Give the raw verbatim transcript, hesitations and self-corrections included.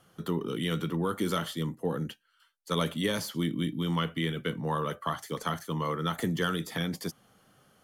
that the, you know, that the work is actually important. So like, yes, we, we, we might be in a bit more like practical, tactical mode, and that can generally tend to